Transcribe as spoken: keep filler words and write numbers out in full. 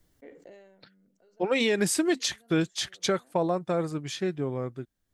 Onun yenisi mi çıktı? Çıkacak falan tarzı bir şey diyorlardı.